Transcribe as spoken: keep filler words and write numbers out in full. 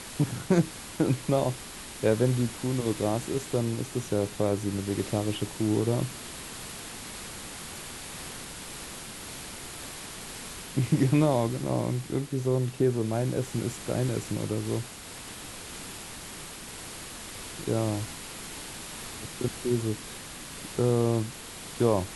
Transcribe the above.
Genau. Ja, wenn die Kuh nur Gras isst, dann ist das ja quasi eine vegetarische Kuh, oder? Genau, genau. Und irgendwie so ein Käse, mein Essen ist dein Essen oder so. Ja, das ist Käse. Äh, ja.